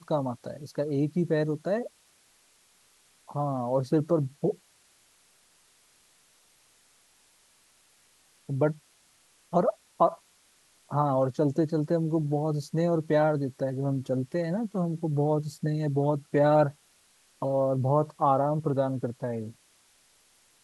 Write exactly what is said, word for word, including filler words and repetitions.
काम आता है, इसका एक ही पैर होता है। हाँ, और सिर पर बट और, और हाँ, और चलते चलते हमको बहुत स्नेह और प्यार देता है। जब हम चलते हैं ना तो हमको बहुत स्नेह, बहुत प्यार और बहुत आराम प्रदान करता है।